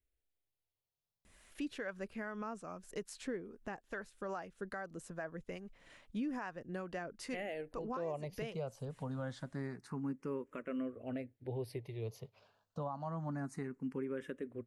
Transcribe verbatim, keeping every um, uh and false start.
Feature of the Karamazovs, it's true, that thirst for life regardless of everything. You have it no doubt too. But why is it based? আছে পরিবারের সাথে সময় তো কাটানোর অনেক বহু স্মৃতি রয়েছে। তো আমারও মনে আছে এরকম পরিবারের সাথে